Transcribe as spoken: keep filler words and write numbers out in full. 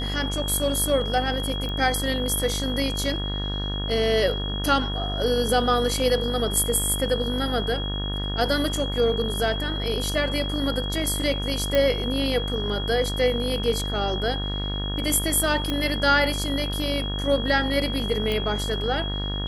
hem çok soru sordular hem de teknik personelimiz taşındığı için e, tam e, zamanlı şeyde bulunamadı, site, sitede bulunamadı. Adam da çok yorgundu zaten. E, işler de yapılmadıkça sürekli işte niye yapılmadı, işte niye geç kaldı. Bir de site sakinleri daire içindeki problemleri bildirmeye başladılar.